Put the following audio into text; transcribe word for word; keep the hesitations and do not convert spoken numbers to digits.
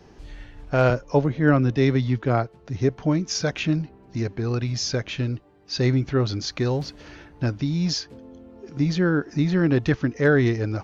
Uh, over here on the Deva, you've got the hit points section, the abilities section, saving throws and skills. Now these these are these are in a different area in the